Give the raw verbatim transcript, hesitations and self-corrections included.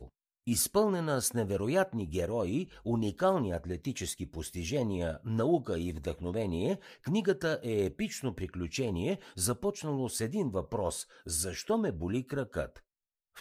Изпълнена с невероятни герои, уникални атлетически постижения, наука и вдъхновение, книгата е епично приключение, започнало с един въпрос: защо ме боли кракът?